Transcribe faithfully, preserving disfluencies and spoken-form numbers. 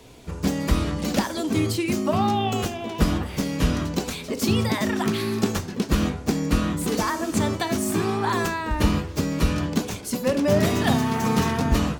Darle anticipo, deciderà se la lancetta è sua, si fermerà.